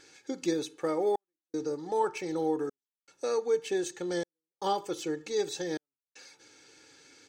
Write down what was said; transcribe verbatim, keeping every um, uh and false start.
who gives priority to the marching orders uh, which his commanding officer gives him.